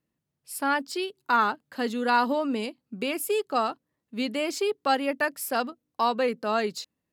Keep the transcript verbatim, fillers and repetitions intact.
साँची आ खजुराहो मे बेसी कऽ विदेशी पर्यटकसभ अबैत अछि।